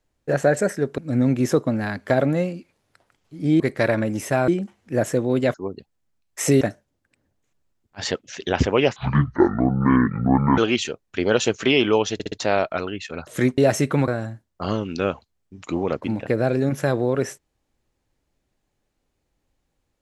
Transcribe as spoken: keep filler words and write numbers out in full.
La salsa se lo pone en un guiso con la carne y que caramelizado y la cebolla. Cebolla. Sí, La, ce- la cebolla frita, no en el, no en el guiso. Primero se fríe y luego se echa al guiso. La... frita y así como, Anda, qué buena como pinta. que darle un sabor. es-